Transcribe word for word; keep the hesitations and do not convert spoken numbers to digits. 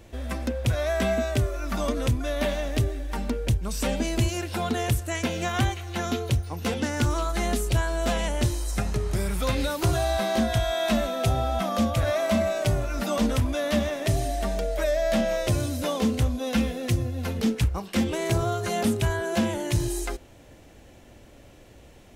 Perdóname, no sé vivir con este engaño, aunque me odies tal vez. Perdóname, perdóname, perdóname, aunque me odies tal vez.